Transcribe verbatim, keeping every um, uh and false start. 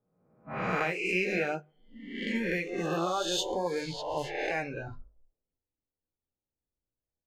My area, Quebec, is the largest province of Canada.